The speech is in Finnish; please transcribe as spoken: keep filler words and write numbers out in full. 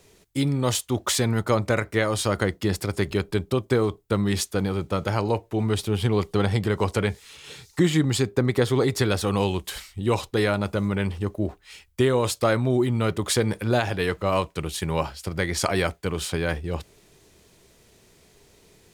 innostuksen, mikä on tärkeä osa kaikkien strategioiden toteuttamista, niin otetaan tähän loppuun myös sinulle tämmöinen henkilökohtainen kysymys, että mikä sulla itselläsi on ollut johtajana tämmöinen joku teos tai muu innoituksen lähde, joka on auttanut sinua strategisessa ajattelussa ja johtajana?